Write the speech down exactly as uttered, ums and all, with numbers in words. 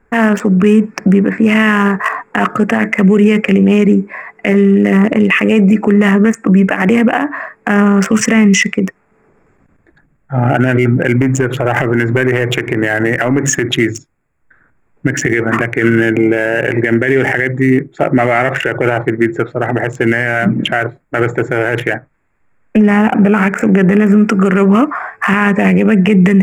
آآ صُبيط، بيبقى فيها آآ قطع كابوريا، كاليماري، ال الحاجات دي كلّها، بس وبيبقى عليها بقى آآ صوص رانش كده. آه، أنا ال البيتزا بصراحة بالنسبة لي هي chicken يعني أو mix cheese mix جبن، لكن ال الجمبري والحاجات دي بص ما باعرفش آكلها في البيتزا بصراحة، باحس إن هي مش عارف ما باستساغهاش يعني. لا، لأ، بالعكس بجد لازم تجرّبها هتعجبك جدًا،